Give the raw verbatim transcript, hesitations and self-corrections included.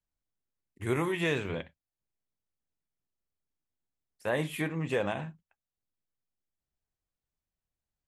Yürümeyeceğiz mi? Sen hiç yürümeyeceksin ha?